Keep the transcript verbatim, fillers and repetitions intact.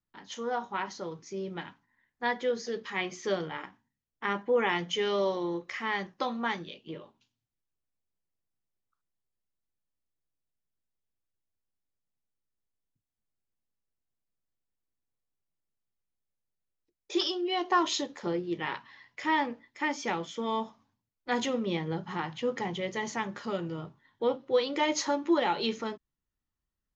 啊，除了滑手机嘛，那就是拍摄啦，啊，不然就看动漫也有。听音乐倒是可以啦，看看小说那就免了吧，就感觉在上课呢。我我应该撑不了一分